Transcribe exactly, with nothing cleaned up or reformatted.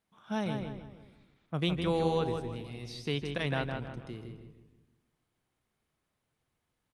はい。まあ、勉強をですね、していきたいなと思ってて、